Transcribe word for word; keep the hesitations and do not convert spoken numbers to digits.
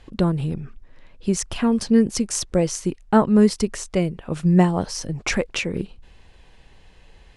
on him. His countenance expressed the utmost extent of malice and treachery.